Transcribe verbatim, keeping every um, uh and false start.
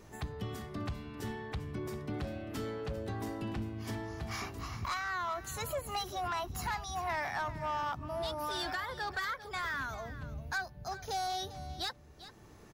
Ouch, this is making my tummy hurt a lot more. Nixie, you gotta go back now. Oh, okay. Yep.